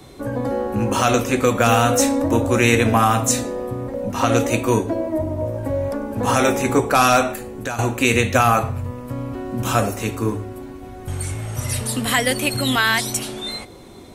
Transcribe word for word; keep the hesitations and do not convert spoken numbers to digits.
ভালো থেকো গাছ পুকুরের মাছ, ভালো থেকো ভালো থেকো কাক ডাহুকের ডাক, ভালো থেকো ভালো থেকো মাঠ